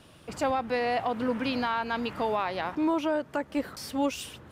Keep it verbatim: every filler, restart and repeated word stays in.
Chciałaby od Lublina na Mikołaja. Może takich służb